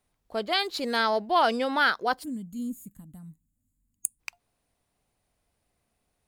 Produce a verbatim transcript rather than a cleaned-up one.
Kwadwo na ɔbɔɔ nnwom a wɔato no din Sikadam.